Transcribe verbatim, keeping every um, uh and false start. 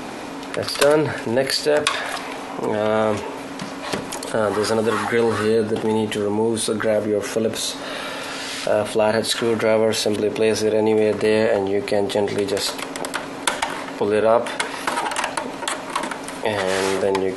That's done. Next step, uh, uh, there's another grill here that we need to remove. So grab your Phillips uh, flathead screwdriver, simply place it anywhere there, and you can gently just pull it up, and then you